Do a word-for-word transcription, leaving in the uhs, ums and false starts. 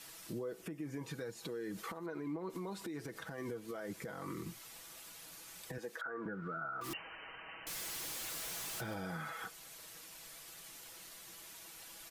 what figures into that story prominently, mo- mostly as a kind of like, um, as a kind of, um, uh,